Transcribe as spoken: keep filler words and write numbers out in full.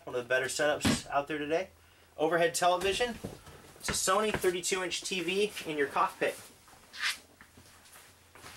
One of the better setups out there today. Overhead television. It's a Sony thirty-two inch T V in your cockpit.